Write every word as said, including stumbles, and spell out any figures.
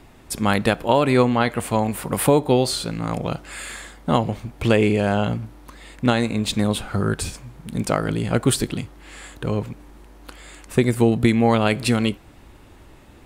It's my D A B audio microphone for the vocals, and I'll, uh, I'll play uh, Nine Inch Nails heard entirely acoustically. Though I think it will be more like Johnny